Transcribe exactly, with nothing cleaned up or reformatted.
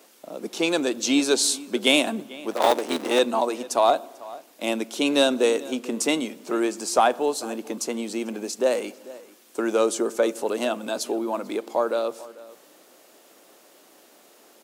Uh, the kingdom that Jesus began with all that he did and all that he taught, and the kingdom that he continued through his disciples and that he continues even to this day through those who are faithful to him. And that's what we want to be a part of.